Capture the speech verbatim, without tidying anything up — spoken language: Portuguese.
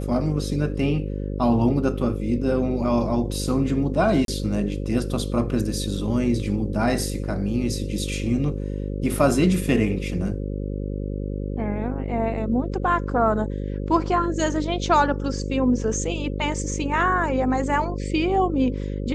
forma, você ainda tem, ao longo da tua vida, a, a opção de mudar isso, né? De ter as tuas próprias decisões, de mudar esse caminho, esse destino e fazer diferente, né? É, é muito bacana, porque às vezes a gente olha para os filmes assim e pensa assim, ah, mas é um filme de